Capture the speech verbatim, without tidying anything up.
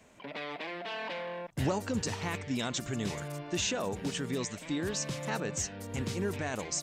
Welcome to Hack the Entrepreneur, the show which reveals the fears, habits, and inner battles